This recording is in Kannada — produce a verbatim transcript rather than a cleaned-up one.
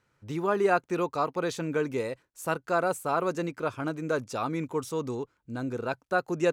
ದಿವಾಳಿ ಆಗ್ತಿರೋ ಕಾರ್ಪೊರೇಷನ್ಗಳ್ಗೆ ಸರ್ಕಾರ ಸಾರ್ವಜನಿಕ್ರ ಹಣದಿಂದ ಜಾಮೀನ್ ಕೊಡ್ಸೋದು ನಂಗ್ ರಕ್ತ ಕುದ್ಯತ್ತೆ.